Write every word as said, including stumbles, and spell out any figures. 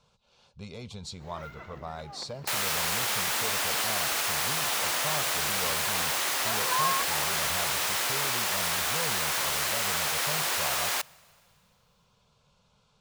The agency wanted to provide sensitive and mission-critical apps to reach across the D O D through a platform that had the security and resilience of a government defense product,